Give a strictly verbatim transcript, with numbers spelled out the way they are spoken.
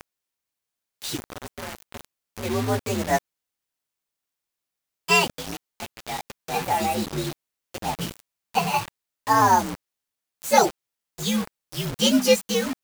Ibu putih kita. That's alright. Um, so, you, you didn't just do